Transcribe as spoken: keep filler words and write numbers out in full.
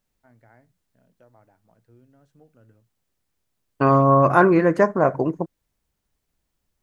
ăn cái ờ, cho bảo đảm mọi thứ nó smooth là được. Ờ, anh nghĩ là chắc là cũng không